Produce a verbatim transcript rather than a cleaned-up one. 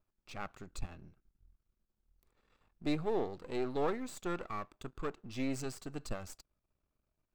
Chapter ten. Behold, a lawyer stood up to put Jesus to the test.